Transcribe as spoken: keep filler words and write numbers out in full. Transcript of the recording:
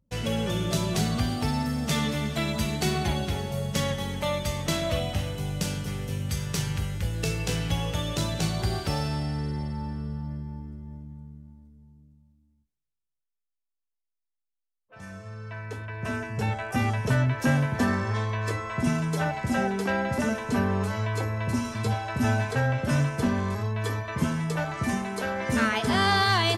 อายเอ้ย